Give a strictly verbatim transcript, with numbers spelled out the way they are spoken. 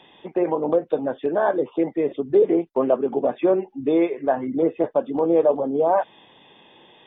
de monumentos nacionales, gente de Sudere, con la preocupación de las iglesias patrimonio de la humanidad,